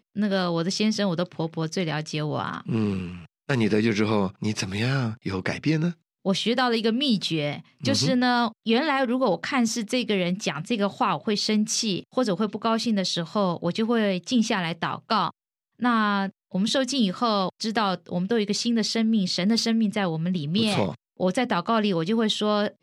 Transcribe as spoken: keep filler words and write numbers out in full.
那个我的先生我的婆婆最了解我啊。嗯，那你得救之后你怎么样有改变呢？我学到了一个秘诀，就是呢、嗯、原来如果我看是这个人讲这个话我会生气或者会不高兴的时候，我就会静下来祷告。那我们受浸以后知道我们都有一个新的生命，神的生命在我们里面。我在祷告里我就会说，